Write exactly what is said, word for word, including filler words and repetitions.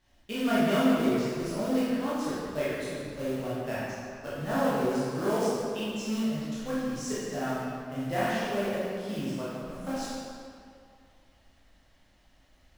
In my young days, it was only concert players who played like that, but nowadays girls of eighteen and twenty sit down and dash away at the keys like a professor.